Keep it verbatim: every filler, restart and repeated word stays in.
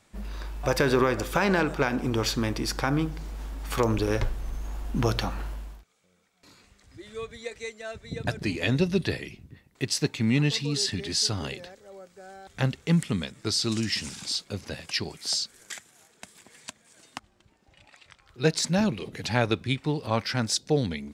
But otherwise, the final plan endorsement is coming from the bottom. At the end of the day, it's the communities who decide and implement the solutions of their choice. Let's now look at how the people are transforming